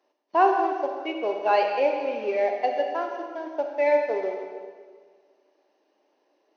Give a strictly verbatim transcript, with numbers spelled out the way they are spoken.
Thousands of people die every year as a consequence of air pollution.